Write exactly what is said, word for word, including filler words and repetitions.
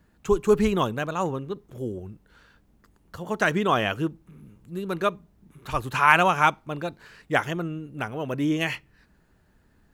ช่วยช่วยพี่หน่อยได้ไหมเล่ามันก็โหเขาเข้าใจพี่หน่อยอ่ะคือนี่มันก็ฉากสุดท้ายแล้วอะครับมันก็อยากให้มันหนังออกมาดีไง